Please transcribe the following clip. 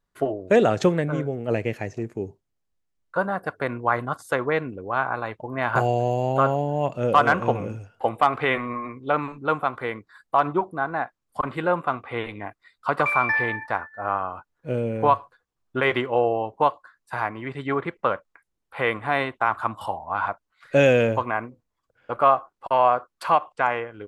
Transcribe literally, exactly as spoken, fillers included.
ฟูเฮ้ยเหรอช่วงนั้นเออมีวงอะไรคล้ายๆซิลลี่ฟูลก็น่าจะเป็น Why Not Seven หรือว่าอะไรพวกเนี้ยคอ๋อรับตอนเออเออตอนนั้นผมเออเออผมฟังเพลงเริ่มเริ่มฟังเพลงตอนยุคนั้นน่ะคนที่เริ่มฟังเพลงอ่ะเขาจะฟังเพลงจากเอ่อเออพวกเรดิโอพวกสถานีวิทยุที่เปิดเพลงให้ตามคำขออะครับเออพวกนั้นแล้วก็พอชอบใจหรือ